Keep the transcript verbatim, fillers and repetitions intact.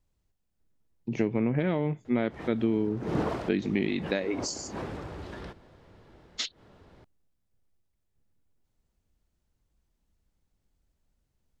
Jogando real, na época do dois mil e dez.